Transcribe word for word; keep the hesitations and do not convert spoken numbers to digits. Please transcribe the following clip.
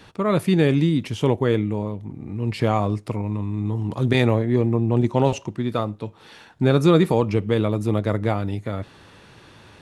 Però alla fine lì c'è solo quello, non c'è altro, non- non- almeno io non, non li conosco più di tanto. Nella zona di Foggia è bella la zona garganica.